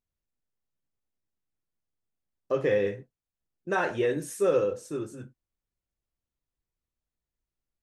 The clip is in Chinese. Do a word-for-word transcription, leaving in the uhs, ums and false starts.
OK，那颜色是不是